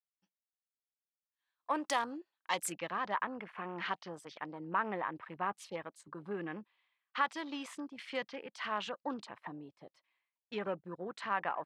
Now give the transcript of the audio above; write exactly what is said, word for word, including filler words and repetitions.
Und dann, als sie gerade angefangen hatte, sich an den Mangel an Privatsphäre zu gewöhnen, hatte Leeson die vierte Etage untervermietet, ihre Bürotage auf